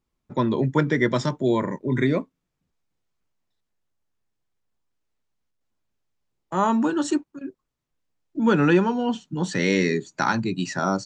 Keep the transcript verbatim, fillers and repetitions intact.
Cuando un puente que pasa por un río. Ah, bueno, sí, pues, bueno, lo llamamos, no sé, estanque quizás.